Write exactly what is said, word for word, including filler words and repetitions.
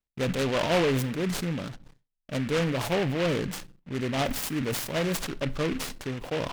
yet they were always in good humor, and during the whole voyage we did not see the slightest approach to a quarrel.